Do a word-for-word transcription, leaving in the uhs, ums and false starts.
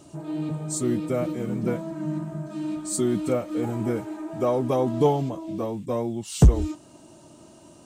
Suita elinde, suita elinde. Dal dal doğma, dal dal show.